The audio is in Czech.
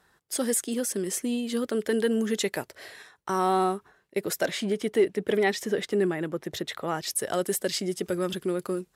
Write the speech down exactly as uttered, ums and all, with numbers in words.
co hezkýho si myslí, že ho tam ten den může čekat. A jako starší děti, ty, ty prvňáčci to ještě nemají, nebo ty předškoláčci, ale ty starší děti pak vám řeknou, jako,